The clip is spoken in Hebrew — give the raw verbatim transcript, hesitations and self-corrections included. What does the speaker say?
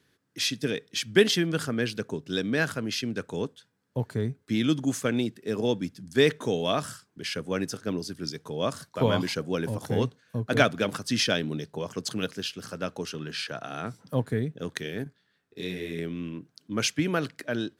שתראה, בין שבעים וחמש דקות ל-מאה וחמישים דקות, אוקיי. פעילות גופנית, אירובית וכוח, בשבוע אני צריך גם להוסיף לזה כוח, פעמיים בשבוע לפחות. אוקיי, אוקיי. אגב, גם חצי שעה אימוני כוח, לא צריכים ללכת לחדר כושר לשעה. אוקיי. אוקיי. משפיעים על, על